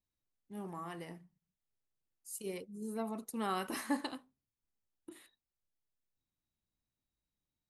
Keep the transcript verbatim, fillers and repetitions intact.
Meno male. Sì, sei stata fortunata.